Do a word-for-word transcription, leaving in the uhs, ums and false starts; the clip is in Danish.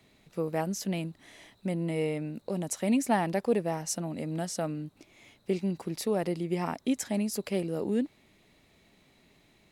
på verdensturnéen. Men øh, under træningslejren, der kunne det være sådan nogle emner som, hvilken kultur er det lige, vi har i træningslokalet og uden.